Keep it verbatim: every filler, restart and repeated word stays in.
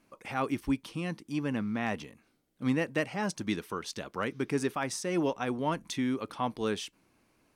how if we can't even imagine, I mean, that, that has to be the first step, right? Because if I say, well, I want to accomplish